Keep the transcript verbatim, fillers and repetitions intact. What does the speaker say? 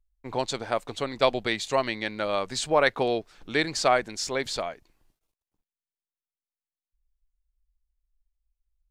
concept I have concerning double bass drumming, and uh, this is what I call leading side and slave side.